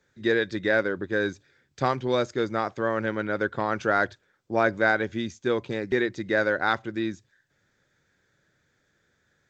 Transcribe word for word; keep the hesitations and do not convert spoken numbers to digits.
get it together, because Tom Telesco is not throwing him another contract like that if he still can't get it together after these